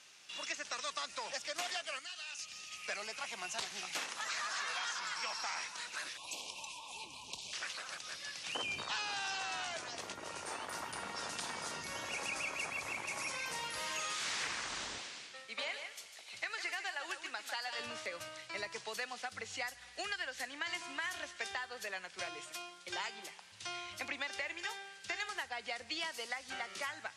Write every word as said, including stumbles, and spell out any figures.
¿Por qué se tardó tanto? Es que no había granadas. Pero le traje manzanas, mira. ¡Serás idiota! ¿Y bien? Hemos llegado a la última sala del museo, en la que podemos apreciar uno de los animales más respetados de la naturaleza, el águila. En primer término, tenemos la gallardía del águila calva,